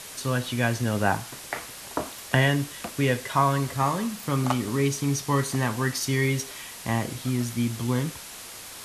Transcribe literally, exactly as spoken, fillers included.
So let you guys know that. And we have Colin Colling from the Racing Sports Network series. Uh, he is the Blimp